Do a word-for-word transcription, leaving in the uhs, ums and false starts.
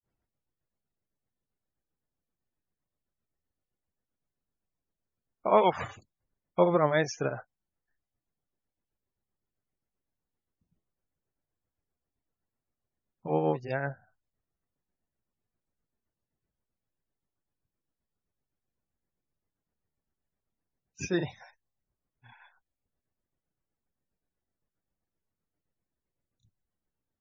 Uf, obra maestra. Oh, ya. Sí,